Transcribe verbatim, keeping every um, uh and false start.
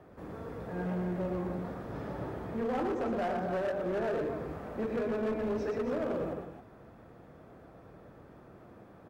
And um, you wonder sometimes that really, if you're living in the same world.